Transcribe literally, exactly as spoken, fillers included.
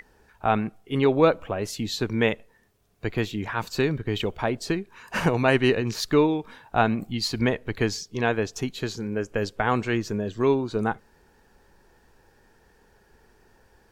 Um, in your workplace, you submit because you have to and because you're paid to, or maybe in school, um, you submit because, you know, there's teachers and there's, there's boundaries and there's rules and that.